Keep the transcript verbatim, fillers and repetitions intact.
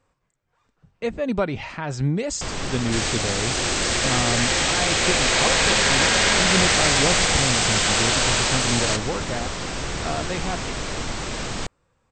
if anybody has missed the news today, um, I couldn't help but see it, even if I wasn't paying attention to it, because the company that I work at, uh, they have